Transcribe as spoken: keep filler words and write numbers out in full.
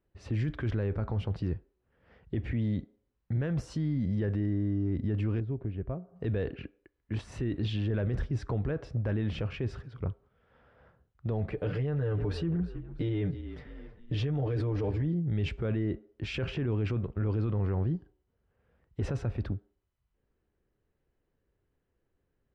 C'est juste que je ne l'avais pas conscientisé. Et puis, même s'il y a des, il y a du réseau que je n'ai pas, eh ben, je, je sais, j'ai la maîtrise complète d'aller le chercher, ce réseau-là. Donc, rien n'est impossible. Et j'ai mon réseau aujourd'hui, mais je peux aller chercher le réseau, le réseau dont j'ai envie. Et ça, ça fait tout.